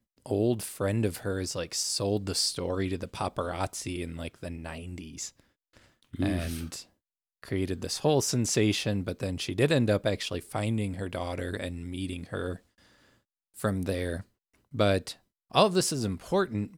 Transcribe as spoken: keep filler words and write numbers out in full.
old friend of hers like sold the story to the paparazzi in like the nineties. Oof. And created this whole sensation, but then she did end up actually finding her daughter and meeting her from there. But all of this is important